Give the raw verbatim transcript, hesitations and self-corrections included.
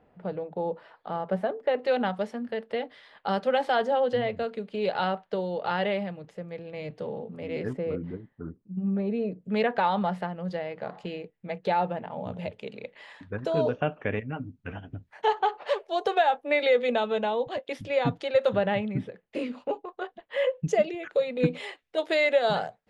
फलों को अ, पसंद करते हो नापसंद करते हैं, अ, थोड़ा साझा हो हम्म, जाएगा, क्योंकि आप तो आ रहे हैं मुझसे मिलने, तो मेरे से बिल्कुल बिल्कुल। मेरी मेरा काम आसान हो जाएगा कि मैं क्या बनाऊं अब है के लिए। तो बिल्कुल, बस आप करें ना बनाना। वो तो मैं अपने लिए भी ना बनाऊं, इसलिए आपके लिए तो बना ही नहीं सकती हूँ। चलिए कोई नहीं। तो फिर